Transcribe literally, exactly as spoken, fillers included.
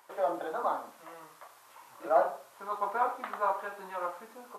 faire un entraînement. Mmh. Là, c'est votre père qui vous a appris à tenir la flûte?